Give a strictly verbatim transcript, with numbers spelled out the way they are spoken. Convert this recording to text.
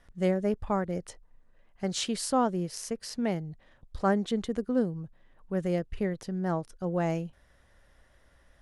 There they parted, and she saw these six men plunge into the gloom, where they appeared to melt away.